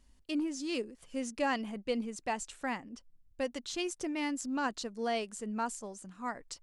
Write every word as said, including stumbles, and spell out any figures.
In his youth, his gun had been his best friend, but the chase demands much of legs and muscles and heart.